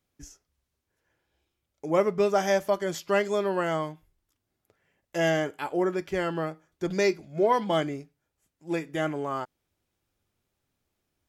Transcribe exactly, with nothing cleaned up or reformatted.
whatever bills I had fucking strangling around, and I ordered a camera to make more money late down the line.